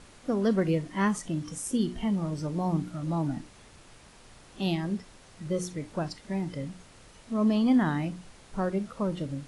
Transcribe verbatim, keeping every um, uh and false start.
the liberty of asking to see Penrose alone for a moment, and, this request granted, Romayne and I parted cordially.